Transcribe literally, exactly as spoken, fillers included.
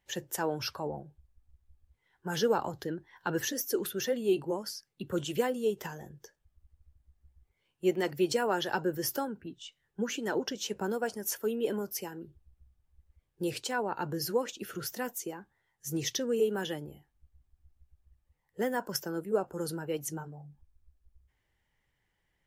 przed całą szkołą. Marzyła o tym, aby wszyscy usłyszeli jej głos i podziwiali jej talent. Jednak wiedziała, że aby wystąpić, musi nauczyć się panować nad swoimi emocjami. Nie chciała, aby złość i frustracja zniszczyły jej marzenie. Lena postanowiła porozmawiać z mamą.